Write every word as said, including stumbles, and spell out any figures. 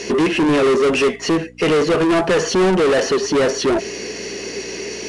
Définir les objectifs et les orientations de l'association.